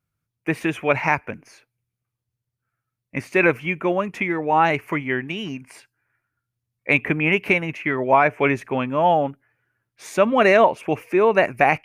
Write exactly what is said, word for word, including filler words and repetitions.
This is what happens. Instead of you going to your wife for your needs and communicating to your wife what is going on, someone else will fill that vacuum